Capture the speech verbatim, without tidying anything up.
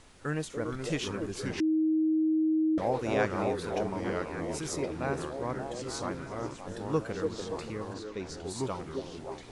Earnest repetition of this all the agony of such a moment, Sissy at last brought her to the silence, and to look at her with a tearless face of stone.